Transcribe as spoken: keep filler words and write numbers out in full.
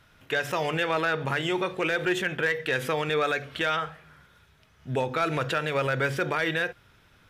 कैसा होने वाला है, भाइयों का कोलैबोरेशन ट्रैक कैसा होने वाला है, क्या बौकाल मचाने वाला है। वैसे भाई ने